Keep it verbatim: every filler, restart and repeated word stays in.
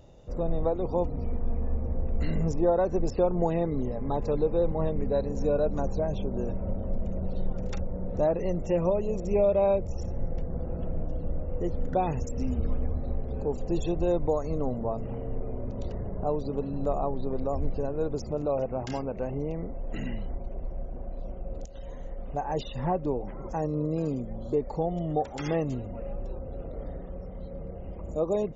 کنیم، ولی خب زیارت بسیار مهمیه، مطالب مهمی در این زیارت مطرح شده. در انتهای زیارت یک بحثی گفته شده با این عنوان: اعوذ بالله اعوذ بالله میکنه بسم الله الرحمن الرحیم و اشهد انی بکم مؤمن. آقا این